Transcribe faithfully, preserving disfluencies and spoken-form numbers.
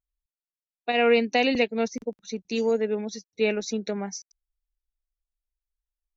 Para orientar el diagnóstico positivo debemos estudiar los síntomas.